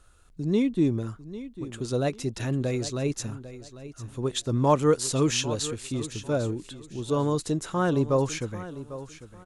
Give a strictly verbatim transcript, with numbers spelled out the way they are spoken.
The new Duma, which was elected ten days later, and for which the moderate socialists refused to vote, was almost entirely Bolshevik.